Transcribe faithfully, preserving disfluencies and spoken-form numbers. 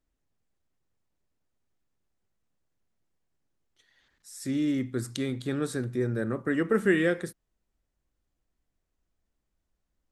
Sí, pues quién, quién los entiende, ¿no? Pero yo preferiría que